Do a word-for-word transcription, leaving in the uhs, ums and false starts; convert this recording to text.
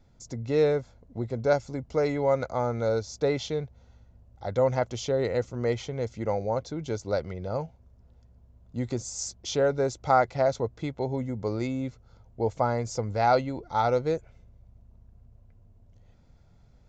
to give, we can definitely play you on, on a station. I don't have to share your information if you don't want to. Just let me know. You can share this podcast with people who you believe will find some value out of it.